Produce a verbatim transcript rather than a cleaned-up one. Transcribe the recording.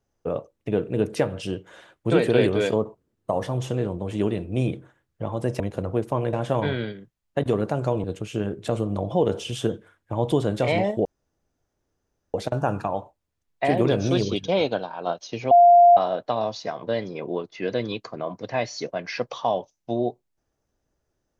呃那个那个酱汁，我就对觉得对对，有的时候早上吃那种东西有点腻，然后在家里面可能会放那加上，嗯，它有的蛋糕里的就是叫做浓厚的芝士，然后做成叫什么哎。火火山蛋糕，就哎，有点腻，我你说起觉得。这个来了，其实呃，倒想问你，我觉得你可能不太喜欢吃泡芙。